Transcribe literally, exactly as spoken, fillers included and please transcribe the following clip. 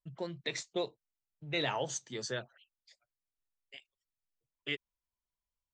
un contexto de la hostia, o sea,